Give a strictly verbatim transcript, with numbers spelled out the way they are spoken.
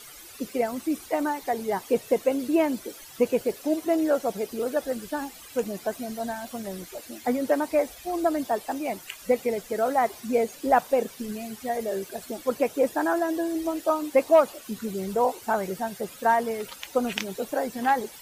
y crea un sistema de calidad que esté pendiente de que se cumplen los objetivos de aprendizaje, pues no está haciendo nada con la educación. Hay un tema que es fundamental también, del que les quiero hablar, y es la pertinencia de la educación, porque aquí están hablando de un montón de cosas, incluyendo saberes ancestrales, conocimientos tradicionales,